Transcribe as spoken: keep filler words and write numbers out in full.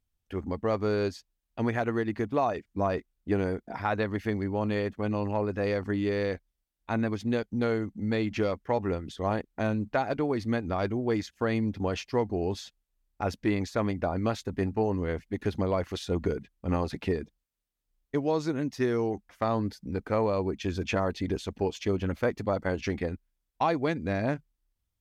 with my brothers, and we had a really good life. Like, you know, had everything we wanted, went on holiday every year, and there was no, no major problems, right? And that had always meant that I'd always framed my struggles as being something that I must have been born with because my life was so good when I was a kid. It wasn't until I found NACOA, which is a charity that supports children affected by parents drinking, I went there